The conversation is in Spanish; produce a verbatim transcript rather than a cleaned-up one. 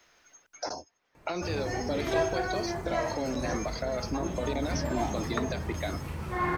Antes de ocupar estos puestos, trabajó en las embajadas norcoreanas en el continente africano.